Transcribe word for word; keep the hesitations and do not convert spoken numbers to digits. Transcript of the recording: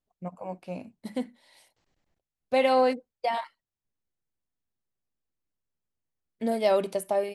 ¿no? Como que, pero ya, no, ya ahorita está